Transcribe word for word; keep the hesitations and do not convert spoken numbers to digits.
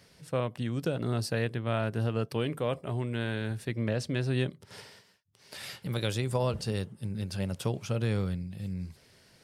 for at blive uddannet, og sagde, at det, var, det havde været drøn godt, og hun øh, fik en masse med sig hjem. Jamen, man kan jo se i forhold til en, en træner to, så er det jo en, en,